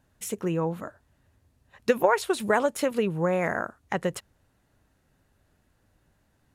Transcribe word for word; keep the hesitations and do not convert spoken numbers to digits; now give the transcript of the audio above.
basically over. Divorce was relatively rare at the time.